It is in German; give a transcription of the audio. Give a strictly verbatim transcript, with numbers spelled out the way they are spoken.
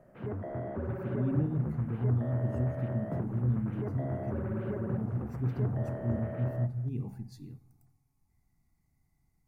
Viele von Bewohnern besuchte die Turiner Militärakademie und erhielt Pflichtausbildung Infanterieoffizier.